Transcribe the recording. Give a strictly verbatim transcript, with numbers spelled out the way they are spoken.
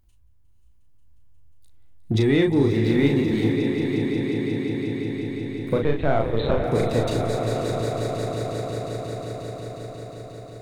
Jewego e jeweɗiɗi fotata ko sappo e tati.